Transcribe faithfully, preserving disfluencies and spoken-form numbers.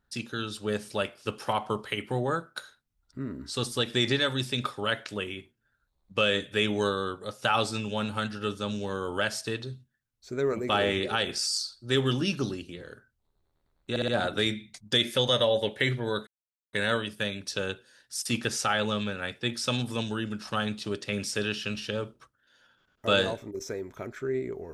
seekers with like the proper paperwork. Hmm. So it's like they did everything correctly, but they were a thousand one hundred of them were arrested So they were by legally here. ICE. They were legally here. Yeah, yeah. Hmm. They they filled out all the paperwork and everything to seek asylum, and I think some of them were even trying to attain citizenship. Are they all But from the same country or?